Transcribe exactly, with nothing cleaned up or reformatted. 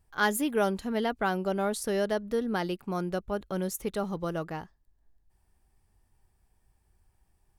আজি গ্ৰন্থমেলা প্ৰাংগণৰ ছৈয়দ আব্দুল মালিক মণ্ডপত অনুষ্ঠিত হব লগা